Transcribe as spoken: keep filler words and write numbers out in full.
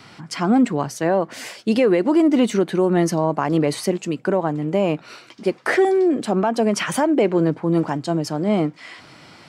장은 좋았어요. 이게 외국인들이 주로 들어오면서 많이 매수세를 좀 이끌어갔는데 이제 큰 전반적인 자산 배분을 보는 관점에서는